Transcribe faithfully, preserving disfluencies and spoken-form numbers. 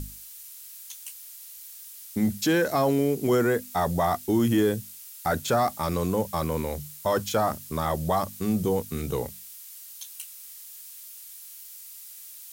Ncheanwụ nwere agba uhie, acha anụnụ anụnụ, ọcha na agba ndụ ndụ.